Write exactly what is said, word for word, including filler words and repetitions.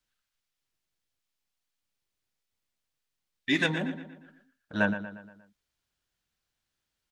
Sí, también. La